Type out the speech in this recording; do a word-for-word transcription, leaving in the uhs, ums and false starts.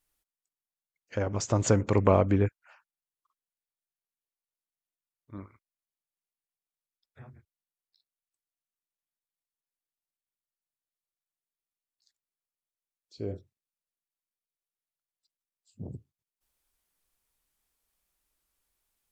È abbastanza improbabile. Mm. Sì.